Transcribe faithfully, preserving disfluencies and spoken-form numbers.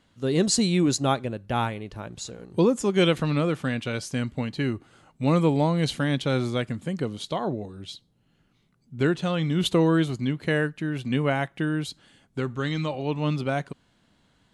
The M C U is not going to die anytime soon. Well, let's look at it from another franchise standpoint, too. One of the longest franchises I can think of is Star Wars. They're telling new stories with new characters, new actors. They're bringing the old ones back.